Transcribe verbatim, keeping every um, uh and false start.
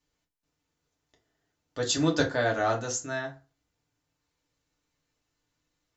почему такая радостная